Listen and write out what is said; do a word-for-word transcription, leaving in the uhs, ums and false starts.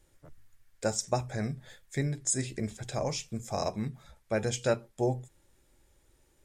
Das Wappen findet sich in vertauschten Farben bei der Stadt Burgk.